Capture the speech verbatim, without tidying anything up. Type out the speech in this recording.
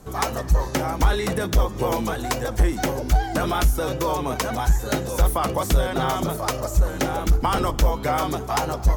Mali the gogo, Mali the pay. The master goma, the master. Safa kwasa nama, mana kogama.